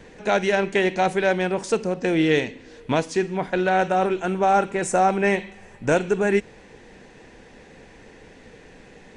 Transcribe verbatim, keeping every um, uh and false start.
कादियान के काफिला में रुखसत होते हुए मस्जिद मोहल्ला दारुल अनवार के सामने दर्द भरी